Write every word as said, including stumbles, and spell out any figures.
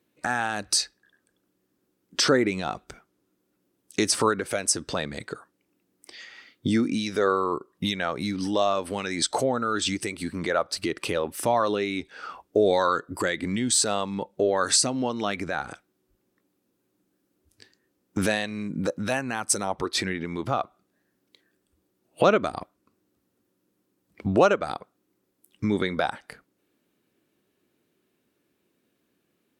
at trading up, it's for a defensive playmaker. You either, you know, you love one of these corners, you think you can get up to get Caleb Farley or Greg Newsome or someone like that. Then, then that's an opportunity to move up. What about, what about moving back?